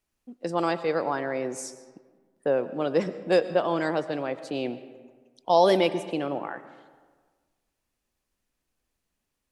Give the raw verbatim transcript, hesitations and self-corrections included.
is one of my favorite wineries. The one of the the, the owner, husband, wife team. All they make is Pinot Noir.